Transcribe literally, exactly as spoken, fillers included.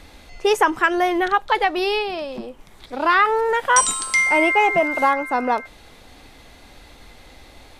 ที่สำคัญเลยนะครับก็จะมีรังนะครับอันนี้ก็จะเป็นรังสำหรับ